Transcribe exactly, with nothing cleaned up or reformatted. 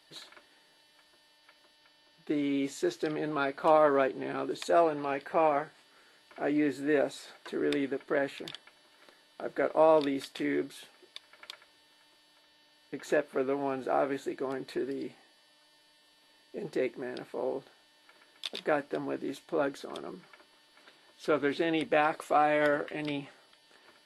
the system in my car right now, the cell in my car, I use this to relieve the pressure. I've got all these tubes, except for the ones obviously going to the intake manifold. I've got them with these plugs on them. So if there's any backfire, any